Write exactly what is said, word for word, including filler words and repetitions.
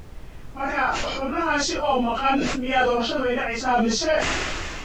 marka xubnahaasi oo maqan miyaa doorashadu ay dhacaysaa mise